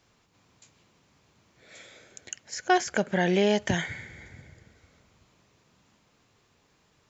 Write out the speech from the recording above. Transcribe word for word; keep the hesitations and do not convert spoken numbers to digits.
сказка про лето